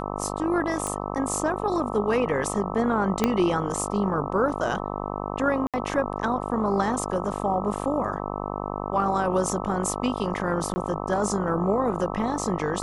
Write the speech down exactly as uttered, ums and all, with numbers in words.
stewardess, and several of the waiters had been on duty on the steamer Bertha during my trip out from Alaska the fall before. While I was upon speaking terms with a dozen or more of the passengers,